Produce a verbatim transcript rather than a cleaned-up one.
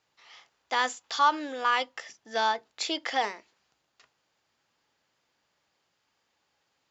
Does Tom like the chicken?